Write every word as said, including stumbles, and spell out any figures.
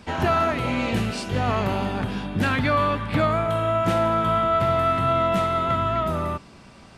Dying star, now you're gone.